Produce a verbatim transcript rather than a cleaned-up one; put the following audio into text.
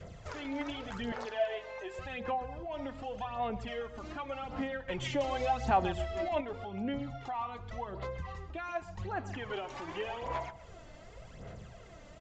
thing we need to do today is thank our wonderful volunteer for coming up here and showing us how this wonderful new product works. Guys, let's give it up for Gil.